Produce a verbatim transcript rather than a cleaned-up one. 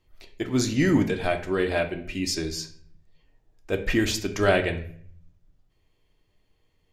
It was you that hacked Rahab in pieces, that pierced the dragon.